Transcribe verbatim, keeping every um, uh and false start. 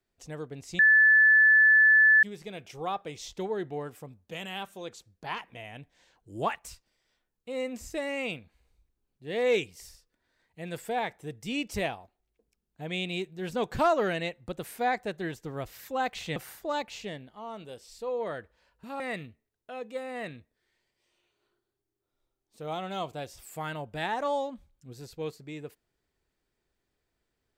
It's never been seen. He was going to drop a storyboard from Ben Affleck's Batman. What? Insane. Jeez. And the fact, the detail. I mean, he, there's no color in it, but the fact that there's the reflection, reflection on the sword. Again, again. So I don't know if that's final battle. Was this supposed to be the...